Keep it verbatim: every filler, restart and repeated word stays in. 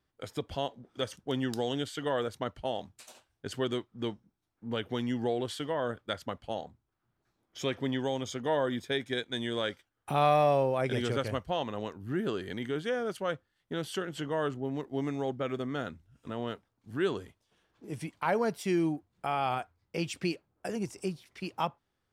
That's the palm. That's when you're rolling a cigar. That's my palm. It's where the, the, like when you roll a cigar, that's my palm. So like when you're rolling a cigar, you take it and then you're like, oh, I get you. He goes, that's okay. my palm. And I went, really? And he goes, yeah, that's why, you know, certain cigars, when women roll better than men. And I went, really? If you, I went to uh, H P, I think it's H P Up